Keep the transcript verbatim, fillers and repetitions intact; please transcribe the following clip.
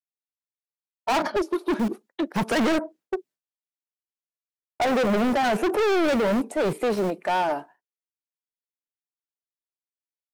아, 갑자기요? 아, 근데 뭔가 소통력이 엄청 있으시니까